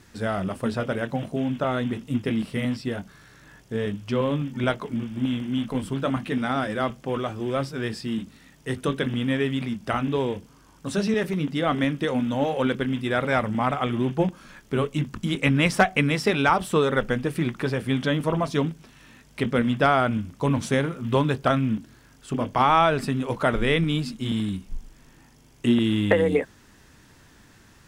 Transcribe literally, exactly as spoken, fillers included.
O sea, la Fuerza de Tarea Conjunta, inteligencia. Eh, yo, la, mi, mi consulta más que nada era por las dudas de si esto termine debilitando, no sé si definitivamente o no, o le permitirá rearmar al grupo, pero y, y en esa en ese lapso de repente fil, que se filtre información que permitan conocer dónde están su papá, el señor Oscar Denis y... y Fidelio.